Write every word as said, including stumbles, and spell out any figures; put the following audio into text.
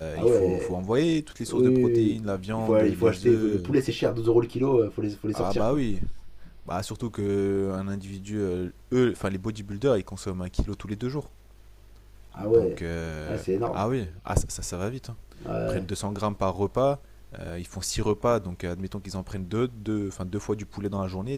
Euh, ah il ouais. faut, faut envoyer toutes les sources oui, de protéines, la viande. Ouais, il faut acheter de... le poulet, c'est cher, deux euros le kilo, il faut les, faut les sortir. Ah bah oui. Bah surtout qu'un individu, euh, eux, enfin les bodybuilders, ils consomment un kilo tous les deux jours. Ah ouais. Donc, euh... ah, c'est énorme. Ah oui, ah, ça, ça, ça va vite. Hein. Ouais. Ils prennent deux cents grammes par repas, euh, ils font six repas, donc admettons qu'ils en prennent deux, deux, enfin deux fois du poulet dans la journée,